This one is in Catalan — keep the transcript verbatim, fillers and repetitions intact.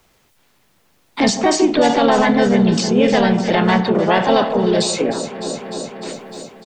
Està situat a la banda de migdia de l'entramat urbà de la població.